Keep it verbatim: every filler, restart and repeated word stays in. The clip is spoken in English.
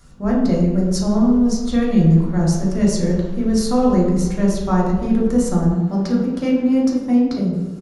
One day, when Solomon was journeying across the desert, he was sorely distressed by the heat of the sun, until he came near to fainting.